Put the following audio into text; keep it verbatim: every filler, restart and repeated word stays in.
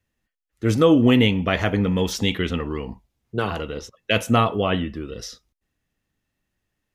there's no winning by having the most sneakers in a room. No. Out of this. Like, that's not why you do this.